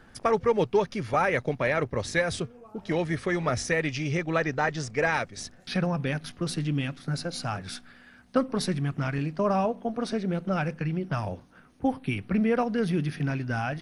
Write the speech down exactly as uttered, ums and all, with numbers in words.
Para o promotor que vai acompanhar o processo, o que houve foi uma série de irregularidades graves. Serão abertos procedimentos necessários, tanto procedimento na área eleitoral como procedimento na área criminal. Por quê? Primeiro, ao desvio de finalidade.